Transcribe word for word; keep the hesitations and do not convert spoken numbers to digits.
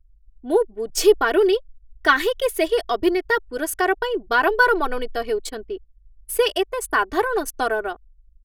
ମୁଁ ବୁଝିପାରୁନି କାହିଁକି ସେହି ଅଭିନେତା ପୁରସ୍କାର ପାଇଁ ବାରମ୍ବାର ମନୋନୀତ ହେଉଛନ୍ତି। ସେ ଏତେ ସାଧାରଣ ସ୍ତରର।